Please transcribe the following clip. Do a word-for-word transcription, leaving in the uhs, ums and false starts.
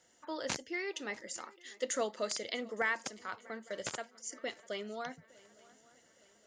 Apple is superior to Microsoft, the troll posted and grabbed some popcorn for the subsequent flame war.